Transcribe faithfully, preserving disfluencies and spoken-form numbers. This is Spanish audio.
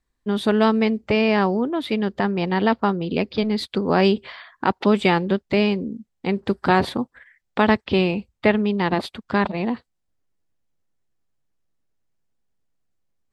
no solamente a uno, sino también a la familia quien estuvo ahí apoyándote en, en tu caso para que terminaras tu carrera.